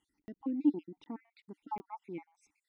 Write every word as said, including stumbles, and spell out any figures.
The Punin turned to the fly ruffians.